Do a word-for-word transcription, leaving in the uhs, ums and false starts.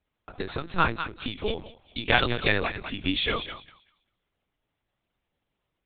that sometimes with people, you gotta look at it like a T V show.